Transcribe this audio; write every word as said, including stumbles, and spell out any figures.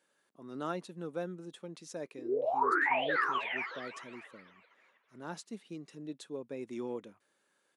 On the night of November the twenty-second, he was communicated with by telephone and asked if he intended to obey the order.